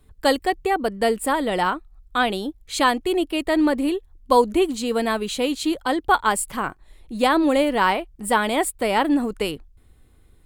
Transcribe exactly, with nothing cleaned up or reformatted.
कलकत्त्याबद्दलचा लळा आणि शांतिनिकेतनमधील बौद्धिक जीवनाविषयीची अल्प आस्था यामुळे राय जाण्यास तयार नव्हते.